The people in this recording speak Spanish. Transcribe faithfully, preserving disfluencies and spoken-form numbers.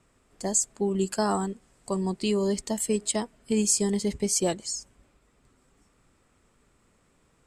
publicaban, con motivo de esta fecha, ediciones especiales.